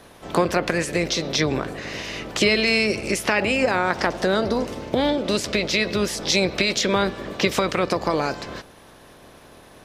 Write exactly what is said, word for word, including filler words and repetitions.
contra a presidente Dilma, que ele estaria acatando um dos pedidos de impeachment que foi protocolado.